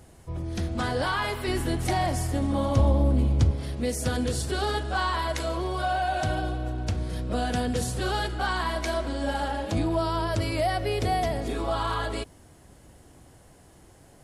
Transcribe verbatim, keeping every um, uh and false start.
My life is the testimony, misunderstood by the world, but understood by the blood. You are the evidence. You are the